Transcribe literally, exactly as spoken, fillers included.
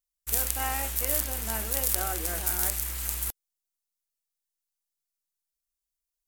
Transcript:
Your past is a mug with all your heart.